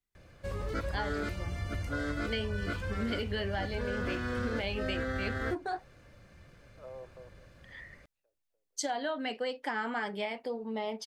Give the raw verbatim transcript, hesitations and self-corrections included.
नहीं मेरे घर वाले नहीं देखते, मैं ही देखती हूँ। चलो मेरे को एक काम आ गया है तो मैं